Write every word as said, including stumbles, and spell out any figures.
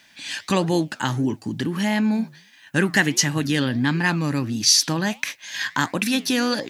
Klobouk a hůlku druhému, rukavice hodil na mramorový stolek a odvětil,